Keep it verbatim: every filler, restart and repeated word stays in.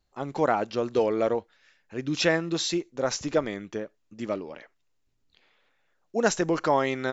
ancoraggio al dollaro, riducendosi drasticamente di valore. Una stablecoin